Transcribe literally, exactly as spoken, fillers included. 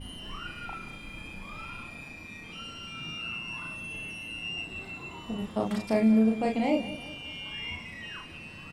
And the car was starting to look like an egg.